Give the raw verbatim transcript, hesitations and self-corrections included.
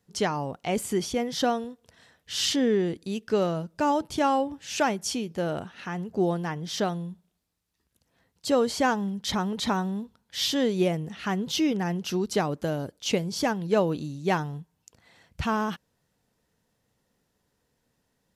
角 S 先生是一个高挑帅气的韩国男生，就像常常饰演韩剧男主角的全相佑一样，他